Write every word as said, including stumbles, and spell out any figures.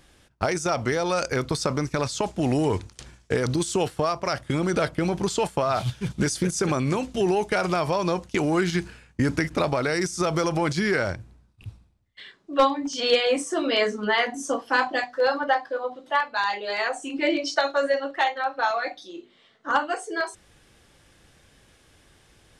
A Isabela, eu tô sabendo que ela só pulou é, do sofá pra cama e da cama pro sofá. Nesse fim de semana. Não pulou o carnaval, não, porque hoje ia ter que trabalhar. É isso, Isabela, bom dia. Bom dia, é isso mesmo, né? Do sofá pra cama, da cama pro trabalho. É assim que a gente tá fazendo o carnaval aqui. A vacinação